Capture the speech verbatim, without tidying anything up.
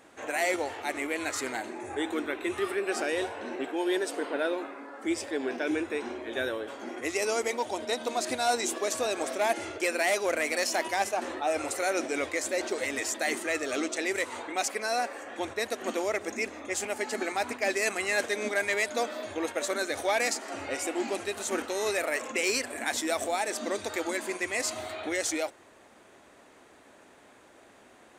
traigo a nivel nacional. ¿Y contra quién te enfrentas a él y cómo vienes preparado física y mentalmente el día de hoy? El día de hoy vengo contento, más que nada dispuesto a demostrar que Draego regresa a casa, a demostrar de lo que está hecho el Style Fly de la lucha libre. Y más que nada contento, como te voy a repetir, es una fecha emblemática. El día de mañana tengo un gran evento con las personas de Juárez. Estoy muy contento sobre todo de, de ir a Ciudad Juárez. Pronto que voy el fin de mes, voy a Ciudad Juárez.